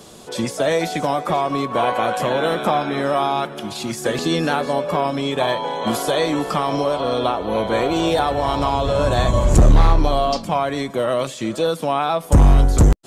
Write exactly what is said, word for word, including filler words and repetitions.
She say she gon' call me back, I told her call me Rocky. She say she not gon' call me that. You say you come with a lot, well baby I want all of that. Her mama a party girl, she just wanna have fun too.